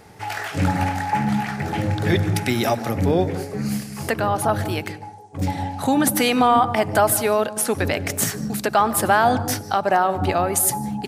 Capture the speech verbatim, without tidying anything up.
Heute bei «Apropos» der Gaza-Krieg. Kaum ein Thema hat dieses Jahr so bewegt. Auf der ganzen Welt, aber auch bei uns